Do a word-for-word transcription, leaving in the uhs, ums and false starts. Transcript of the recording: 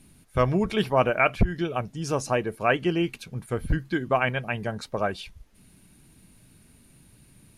Vermutlich war der Erdhügel an dieser Seite freigelegt und verfügte über einen Eingangsbereich.